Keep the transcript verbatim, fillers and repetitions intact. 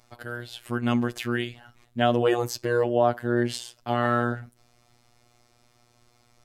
walkers for number three. Now the Wayland Sparrow walkers are